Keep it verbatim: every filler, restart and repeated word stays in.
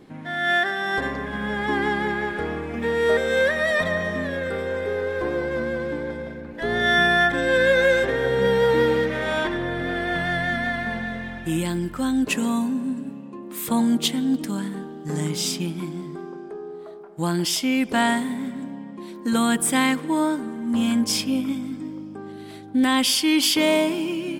阳光中，风筝断了线，往事般落在我面前。那是谁